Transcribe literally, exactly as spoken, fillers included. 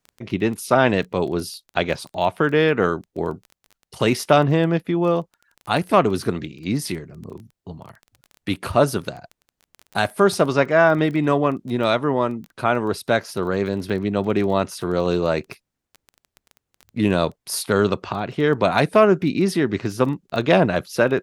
he didn't sign it, but was, I guess, offered it or or placed on him, if you will. I thought it was going to be easier to move Lamar because of that. At first, I was like, ah, maybe no one, you know, everyone kind of respects the Ravens. Maybe nobody wants to really, like, you know, stir the pot here. But I thought it'd be easier because, um, again, I've said it